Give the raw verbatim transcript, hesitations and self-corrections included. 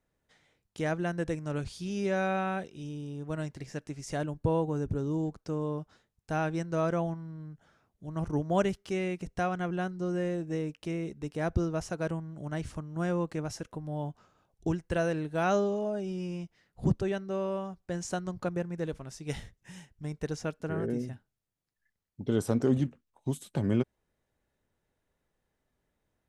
que hablan de tecnología y, bueno, de inteligencia artificial un poco, de productos. Estaba viendo ahora un, unos rumores que, que estaban hablando de, de, que, de que Apple va a sacar un, un iPhone nuevo que va a ser como ultra delgado, y justo yo ando pensando en cambiar mi teléfono, así que me interesó harto la Ok, noticia. interesante. Oye, justo también